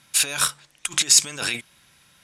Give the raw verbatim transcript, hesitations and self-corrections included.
faire toutes les semaines régulièrement.